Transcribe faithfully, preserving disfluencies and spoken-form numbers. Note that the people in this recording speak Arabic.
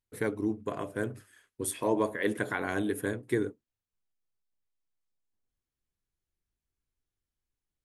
فيها جروب بقى، فاهم؟ واصحابك، عيلتك على الاقل، فاهم كده؟